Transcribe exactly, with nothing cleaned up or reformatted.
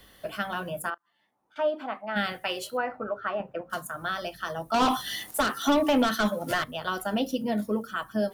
โดยทางเราเนี่ยจะให้พนักงานไปช่วยคุณลูกค้าอย่างเต็มความสามารถเลยค่ะแล้วก็จากห้องเต็มราคาหกพันบาทเนี่ยเราจะไม่คิดเงินคุณลูกค้าเพิ่ม